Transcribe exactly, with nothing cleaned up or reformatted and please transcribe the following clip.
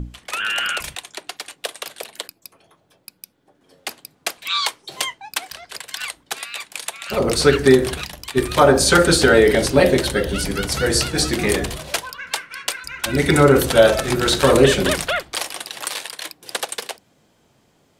Oh, looks like they've, they've plotted surface area against life expectancy. That's very sophisticated. I'll make a note of that inverse correlation.